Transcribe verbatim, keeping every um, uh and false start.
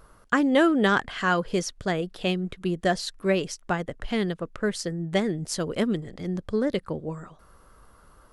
I know not how his play came to be thus graced by the pen of a person then so eminent in the political world.